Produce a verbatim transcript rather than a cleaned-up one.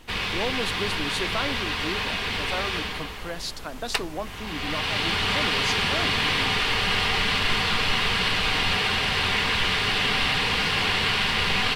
It almost gives me, so if I even do that, if I only compress time, that's the one thing you do not have with endless time.